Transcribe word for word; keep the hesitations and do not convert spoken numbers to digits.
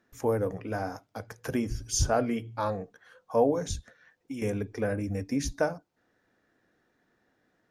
fueron la actriz Sally Ann Howes y el clarinetista